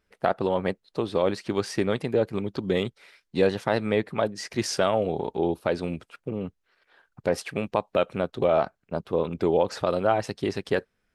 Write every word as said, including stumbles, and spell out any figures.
tá pelo momento dos teus olhos, que você não entendeu aquilo muito bem, e ela já faz meio que uma descrição, ou, ou faz um, tipo um, aparece tipo um pop-up na tua, na tua, no teu Walks falando, ah, isso aqui, isso aqui é